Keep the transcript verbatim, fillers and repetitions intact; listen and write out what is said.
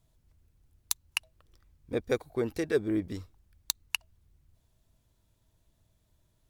Mepɛ kokonte da ber bi.